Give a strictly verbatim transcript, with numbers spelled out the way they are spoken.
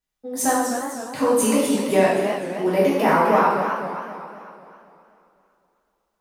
空心、兔子的怯弱，狐狸的狡猾。